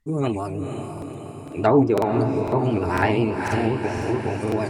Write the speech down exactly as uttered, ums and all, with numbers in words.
Đúng là mình đâu giờ con con lại sao cuối cùng con phải quay